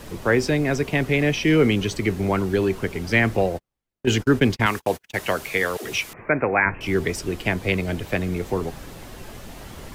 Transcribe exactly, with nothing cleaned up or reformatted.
pricing as a campaign issue. I mean, just to give one really quick example, there's a group in town called Protect Our Care, which spent the last year basically campaigning on defending the Affordable